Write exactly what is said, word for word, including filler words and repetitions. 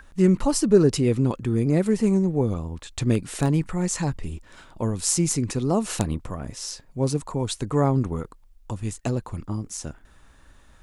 The impossibility of not doing everything in the world to make Fanny Price happy, or of ceasing to love Fanny Price, was of course the groundwork of his eloquent answer.